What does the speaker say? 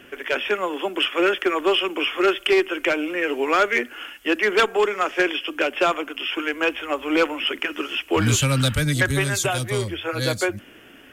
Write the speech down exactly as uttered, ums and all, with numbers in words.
διαδικασία να δοθούν προσφορές και να δώσουν προσφορές και οι τερκαλινοί εργολάβοι, γιατί δεν μπορεί να θέλεις τον Κατσάβα και τον Σουλημέτσι να δουλεύουν στο κέντρο της πόλης με πενήντα δύο και σαράντα πέντε